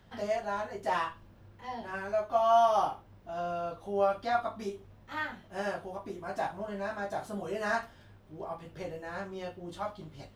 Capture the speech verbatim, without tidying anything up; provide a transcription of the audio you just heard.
เต๊ะร้านไอจ่านะแล้วก็ครัวแก้วกะปิเออครัวกะปิมาจากโน่นเลยนะมาจากสมุยเลยนะกูเอาเผ็ดๆเลยนะเมียกูชอบกินเผ็ด